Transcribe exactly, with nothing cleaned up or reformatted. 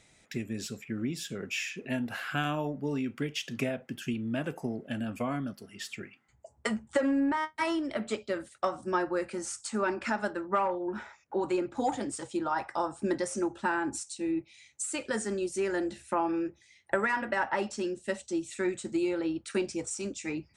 is of your research, and how will you bridge the gap between medical and environmental history? The main objective of my work is to uncover the role or the importance, if you like, of medicinal plants to settlers in New Zealand from around about eighteen fifty through to the early twentieth century.